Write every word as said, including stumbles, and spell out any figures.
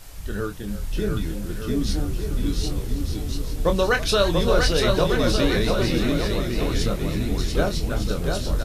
Continued recusal from the Rexel U S A W B A